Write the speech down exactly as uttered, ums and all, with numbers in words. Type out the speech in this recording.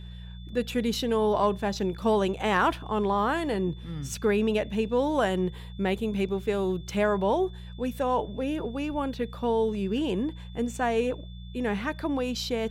the traditional old-fashioned calling out online and mm. screaming at people and making people feel terrible. We thought we we want to call you in and say, you know, how can we share